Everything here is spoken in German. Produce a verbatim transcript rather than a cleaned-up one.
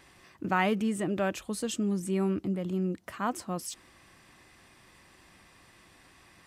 weil diese im Deutsch-Russischen Museum in Berlin-Karlshorst